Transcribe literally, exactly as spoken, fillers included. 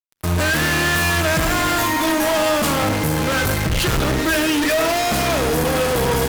And I'm the one that should have been yours.